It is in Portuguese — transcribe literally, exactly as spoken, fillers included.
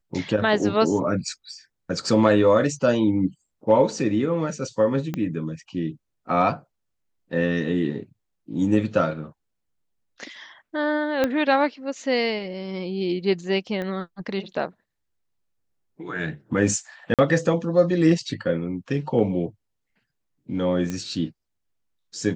O que a, Mas o, você, o- a, discuss- a discussão maior está em qual seriam essas formas de vida, mas que há é, é inevitável. ah, eu jurava que você iria dizer que eu não acreditava. Ué, mas é uma questão probabilística, não tem como não existir. Você